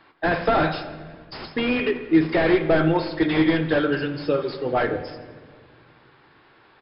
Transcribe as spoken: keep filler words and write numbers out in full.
As such, speed is carried by most Canadian television service providers.